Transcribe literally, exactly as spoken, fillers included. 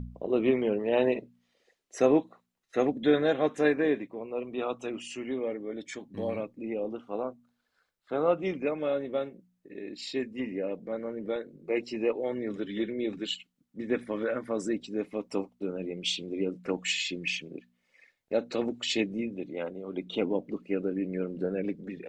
Vallahi bilmiyorum yani tavuk tavuk döner Hatay'da yedik. Onların bir Hatay usulü var böyle çok Hı hı. baharatlı yağlı falan. Fena değildi ama hani ben e, şey değil ya ben hani ben belki de on yıldır yirmi yıldır bir defa ve en fazla iki defa tavuk döner yemişimdir ya da tavuk şiş yemişimdir. Ya tavuk şey değildir yani öyle kebaplık ya da bilmiyorum dönerlik bir